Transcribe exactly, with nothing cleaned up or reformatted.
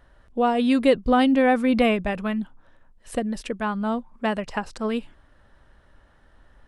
"Why, you get blinder every day, Bedwin," said Mister Brownlow, rather testily.